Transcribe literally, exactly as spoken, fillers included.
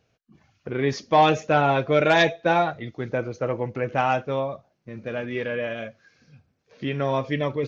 Risposta corretta, il quintetto è stato completato, niente da dire. Fino, fino a questo